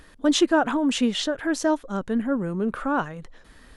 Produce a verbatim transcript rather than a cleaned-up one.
When she got home, she shut herself up in her room and cried.